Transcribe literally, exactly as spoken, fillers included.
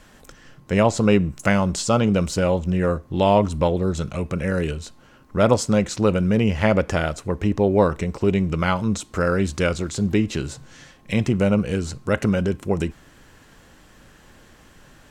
They also may be found sunning themselves near logs, boulders, and open areas. Rattlesnakes live in many habitats where people work, including the mountains, prairies, deserts, and beaches. Antivenom is recommended for the